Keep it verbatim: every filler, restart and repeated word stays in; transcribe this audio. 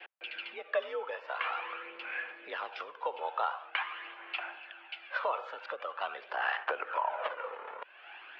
ये कलयुग है साहब, यहाँ झूठ को मौका और सच को धोखा मिलता है।